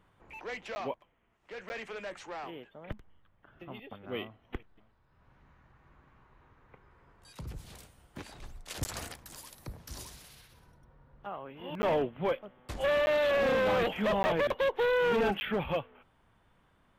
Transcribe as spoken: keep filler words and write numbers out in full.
Great job. What? Get ready for the next round. Did you just wait? Oh, yeah. No, what? Oh, oh my god! Mantra!